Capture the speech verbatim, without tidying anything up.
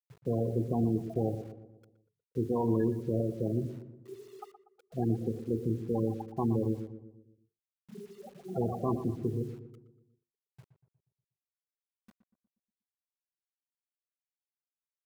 So the comment uh, is always uh, again, and it's just looking for somebody or something to do.